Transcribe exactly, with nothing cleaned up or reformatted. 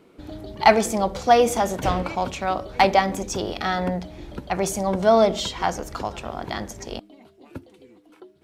Every single place has its own cultural identity, and every single village has its cultural identity.